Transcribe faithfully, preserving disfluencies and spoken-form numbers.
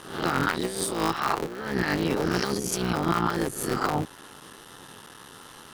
不管嘛，就是说好，无论男女，我们都是经由妈妈的子宫